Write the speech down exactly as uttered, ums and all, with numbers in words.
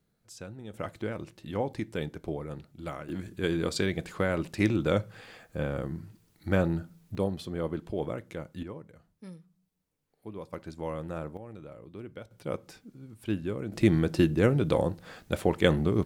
Sändningen för Aktuellt. Jag tittar inte på den live. Jag ser inget skäl till det. Men de som jag vill påverka gör det. Mm. Och då att faktiskt vara närvarande där. Och då är det bättre att frigöra en timme tidigare under dagen. När folk ändå